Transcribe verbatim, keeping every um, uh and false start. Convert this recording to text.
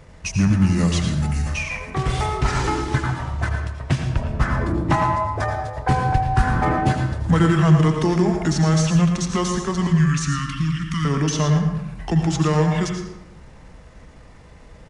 Bienvenidas y bienvenidos. María Alejandra Toro es maestra en Artes Plásticas de la Universidad Jorge Tadeo Lozano, con posgrado en gestión.